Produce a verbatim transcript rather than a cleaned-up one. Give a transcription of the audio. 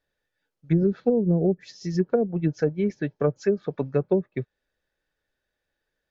Безусловно, общность языка будет содействовать процессу подготовки